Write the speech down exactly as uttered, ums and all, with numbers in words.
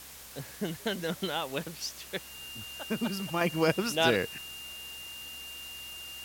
No, not Webster. Who's Mike Webster? Not